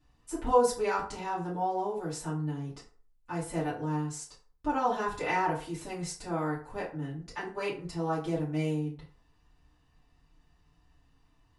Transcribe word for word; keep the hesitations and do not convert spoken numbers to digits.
Suppose we ought to have them all over some night, I said at last. But I'll have to add a few things to our equipment and wait until I get a maid.